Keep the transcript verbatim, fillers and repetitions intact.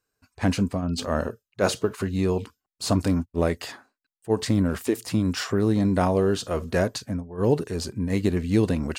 pension funds are desperate for yield. Something like fourteen or fifteen trillion dollars of debt in the world is negative yielding, which